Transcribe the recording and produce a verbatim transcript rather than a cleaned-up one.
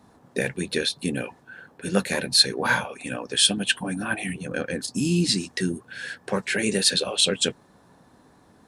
that we just, you know, we look at it and say, wow, you know, there's so much going on here. You know, it's easy to portray this as all sorts of